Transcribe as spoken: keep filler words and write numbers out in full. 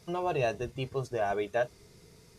una variedad de tipos de hábitat